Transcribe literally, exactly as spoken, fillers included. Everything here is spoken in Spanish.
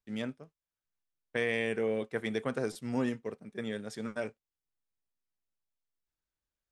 conocimiento, pero que a fin de cuentas es muy importante a nivel nacional.